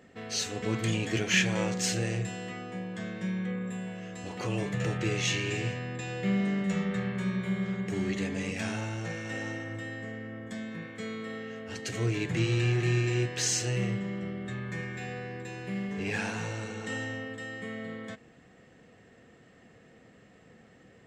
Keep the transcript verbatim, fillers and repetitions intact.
Svobodní grošáci okolo poběží, půjdeme já a tvoji bílí psy, já.